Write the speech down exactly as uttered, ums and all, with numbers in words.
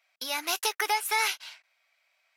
やめてください。